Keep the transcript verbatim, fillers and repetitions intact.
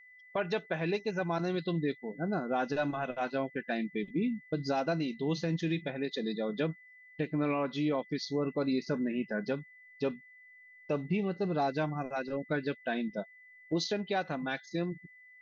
पर जब पहले के जमाने में तुम देखो है ना, राजा महाराजाओं के टाइम पे भी, पर ज्यादा नहीं, दो सेंचुरी पहले चले जाओ, जब टेक्नोलॉजी, ऑफिस वर्क और ये सब नहीं था, जब जब तब भी मतलब राजा महाराजाओं का जब टाइम था, उस टाइम क्या था, मैक्सिमम